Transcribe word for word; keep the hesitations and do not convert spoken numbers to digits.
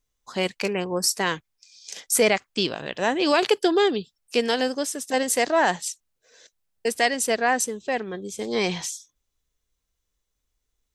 Mujer que le gusta ser activa, ¿verdad? Igual que tu mami, que no les gusta estar encerradas. Estar encerradas enfermas, dicen ellas.